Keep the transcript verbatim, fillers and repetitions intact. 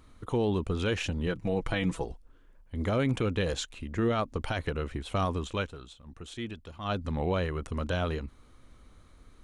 recall the possession yet more painful, and going to a desk he drew out the packet of his father's letters and proceeded to hide them away with the medallion.